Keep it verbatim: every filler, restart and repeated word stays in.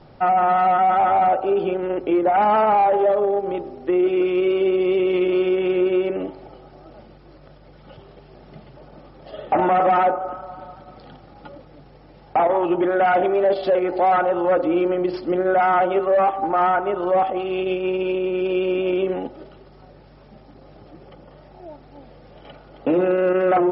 إلى يوم الدين. أما بعد، أعوذ بالله من الشيطان الرجيم. بسم الله الرحمن الرحيم. إن